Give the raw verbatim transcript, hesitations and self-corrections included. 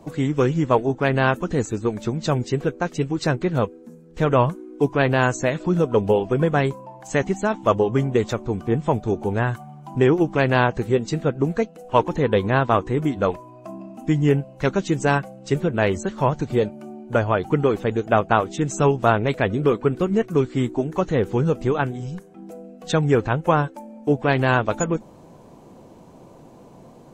vũ khí với hy vọng Ukraine có thể sử dụng chúng trong chiến thuật tác chiến vũ trang kết hợp. Theo đó, Ukraine sẽ phối hợp đồng bộ với máy bay, xe thiết giáp và bộ binh để chọc thủng tuyến phòng thủ của Nga. Nếu Ukraine thực hiện chiến thuật đúng cách, họ có thể đẩy Nga vào thế bị động. Tuy nhiên, theo các chuyên gia, chiến thuật này rất khó thực hiện, đòi hỏi quân đội phải được đào tạo chuyên sâu và ngay cả những đội quân tốt nhất đôi khi cũng có thể phối hợp thiếu ăn ý. Trong nhiều tháng qua, Ukraine và các đối